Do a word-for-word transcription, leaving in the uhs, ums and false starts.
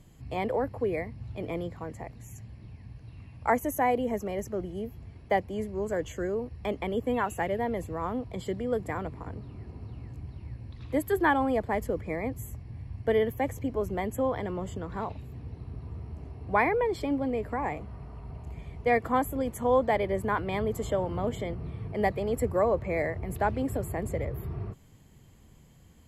and or queer in any context. Our society has made us believe that these rules are true and anything outside of them is wrong and should be looked down upon. This does not only apply to appearance, but it affects people's mental and emotional health. Why are men shamed when they cry? They are constantly told that it is not manly to show emotion and that they need to grow a pair and stop being so sensitive.